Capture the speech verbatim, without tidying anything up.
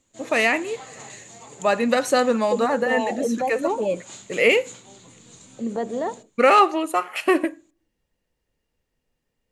عارفة يعني. وبعدين بقى بسبب الموضوع ال- ده لبس في كذا البدلة. حوار. الايه؟ البدلة. برافو صح.